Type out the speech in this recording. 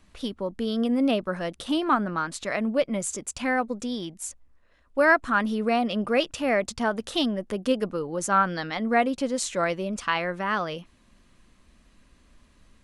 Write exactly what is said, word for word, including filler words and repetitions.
People being in the neighborhood came on the monster and witnessed its terrible deeds, whereupon he ran in great terror to tell the king that the Gigaboo was on them and ready to destroy the entire valley.